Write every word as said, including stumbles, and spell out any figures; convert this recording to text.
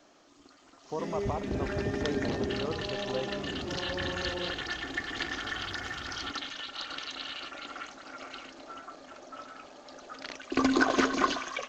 Forma parte do Conselho Superior da Colégio Militar.